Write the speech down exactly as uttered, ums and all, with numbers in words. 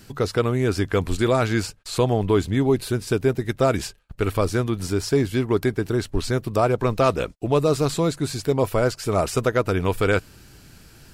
Cascanoinhas e Campos de Lages somam dois mil oitocentos e setenta hectares, perfazendo dezesseis vírgula oitenta e três por cento da área plantada. Uma das ações que o Sistema FAESC Senar Santa Catarina oferece